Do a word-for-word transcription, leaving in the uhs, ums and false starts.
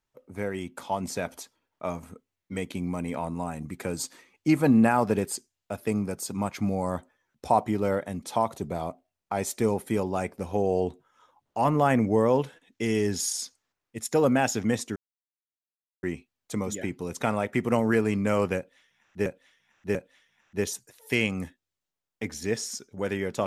very concept of making money online, because even now that it's a thing that's much more popular and talked about, I still feel like the whole online world is, it's still a massive mystery to most yeah. people. It's kind of like people don't really know that that that this thing exists, whether you're talking